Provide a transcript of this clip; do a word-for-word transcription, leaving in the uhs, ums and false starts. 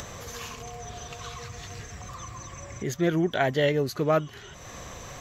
इसमें रूट आ जाएगा। उसके बाद